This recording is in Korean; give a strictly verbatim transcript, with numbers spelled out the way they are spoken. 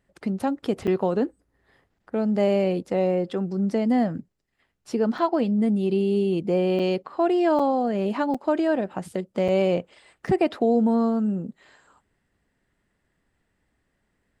괜찮게 들거든? 그런데 이제 좀 문제는 지금 하고 있는 일이 내 커리어의 향후 커리어를 봤을 때 크게 도움은